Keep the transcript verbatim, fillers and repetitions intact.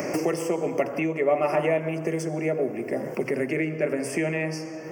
esfuerzo compartido que va más allá del Ministerio de Seguridad Pública, porque requiere intervenciones